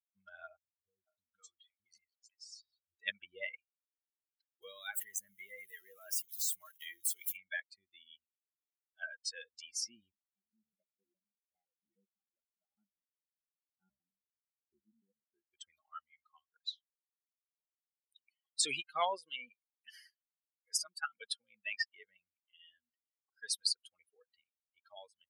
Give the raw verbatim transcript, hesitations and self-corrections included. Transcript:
uh, go to his, his M B A. Well, after his M B A, they realized he was a smart dude, so he came back to the uh, to D C. Between the Army and Congress. So he calls me sometime between Thanksgiving and Christmas of twenty fourteen. He calls me.